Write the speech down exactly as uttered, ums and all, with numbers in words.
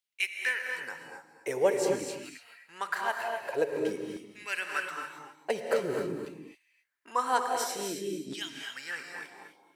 Actor ꯑꯦꯋꯥꯔꯗꯁꯤꯡꯒꯤ ꯃꯈꯥ ꯇꯥꯅ ꯈꯜꯂꯛꯄꯒꯤ ꯃꯔꯝ ꯑꯗꯨ ꯑꯩ ꯈꯪꯗꯦ꯫ ꯃꯍꯥꯛ ꯑꯁꯤ ꯌꯥꯝꯅ ꯃꯌꯥꯏ ꯑꯣꯏ꯫